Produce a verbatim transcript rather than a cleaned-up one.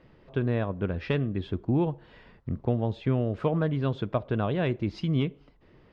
partenaire de la chaîne des secours. Une convention formalisant ce partenariat a été signée